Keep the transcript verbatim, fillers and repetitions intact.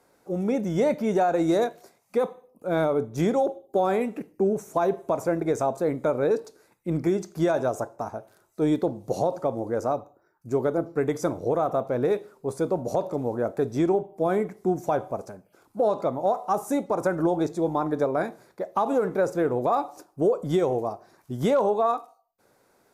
उम्मीद ये की जा रही है कि zero point two five percent के हिसाब से इंटरेस्ट इंक्रीज किया जा सकता है। तो ये तो बहुत कम हो गया साहब, जो कहते हैं प्रेडिक्शन हो रहा था पहले उससे तो बहुत कम हो गया कि zero point two five percent बहुत कम है। और अस्सी परसेंट लोग इस चीज़ को मान के चल रहे हैं कि अब जो इंटरेस्ट रेट होगा वो ये होगा ये होगा